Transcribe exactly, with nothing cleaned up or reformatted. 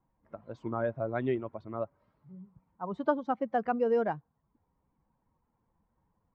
Es una vez al año y no pasa nada. ¿A vosotros os afecta el cambio de hora?